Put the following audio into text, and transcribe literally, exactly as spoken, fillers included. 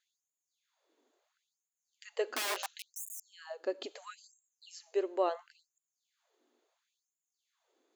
Ты такая же тупая, как и твой Сбербанк.